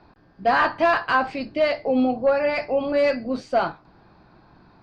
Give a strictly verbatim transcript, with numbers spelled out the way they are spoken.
Data afite umugore umwe gusa.